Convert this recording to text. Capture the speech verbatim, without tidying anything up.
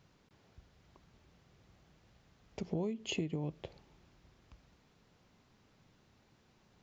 твой черед